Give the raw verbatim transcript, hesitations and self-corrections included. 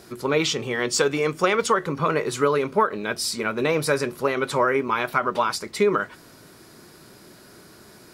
inflammation here. And so the inflammatory component is really important. That's, you know, the name says inflammatory myofibroblastic tumor.